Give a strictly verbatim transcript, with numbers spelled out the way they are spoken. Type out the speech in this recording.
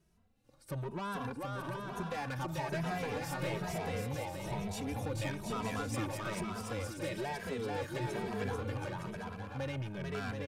สมมติว่าคุณแดนนะครับขอได้ให้สเตจของชีวิตคนเนี่ยมาประมาณสี่สเตจสเตจแรกคือแรกคือเป็นธรรมดาไม่ได้มีเงินมาก